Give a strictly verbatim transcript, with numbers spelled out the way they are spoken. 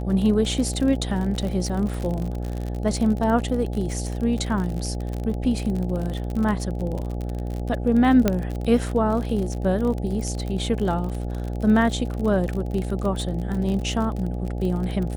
When he wishes to return to his own form, let him bow to the east three times, repeating the word Matabor. But remember, if while he is bird or beast he should laugh, the magic word would be forgotten and the enchantment would be on him